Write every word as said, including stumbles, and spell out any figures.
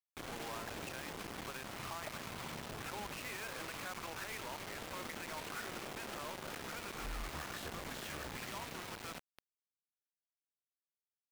and change, but it's timing. Torque here in the capital Halong is focusing on cruise missiles and predator. Maximum security on route.